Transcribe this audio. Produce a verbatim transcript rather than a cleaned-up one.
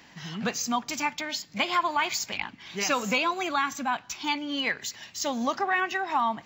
Mm-hmm. But smoke detectors, they have a lifespan. Yes. So they only last about ten years. So look around your home.